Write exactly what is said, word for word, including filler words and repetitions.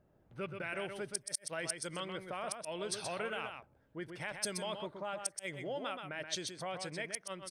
The battle for test place among the fast bowlers hotted up, with Captain Michael Clark saying warm-up matches prior to next month's